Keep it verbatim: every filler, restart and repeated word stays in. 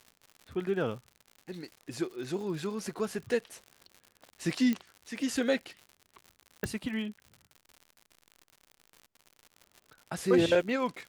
C'est quoi le délire là? Eh mais Zoro, Zoro, c'est quoi cette tête? C'est qui? C'est qui ce mec? Ah, c'est qui lui? Ah c'est euh, Mihawk.